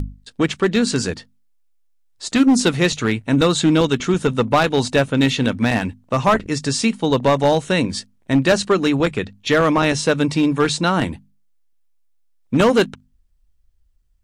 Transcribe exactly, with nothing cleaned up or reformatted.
which produces it. Students of history and those who know the truth of the Bible's definition of man, the heart is deceitful above all things, and desperately wicked, Jeremiah seventeen verse nine. Know that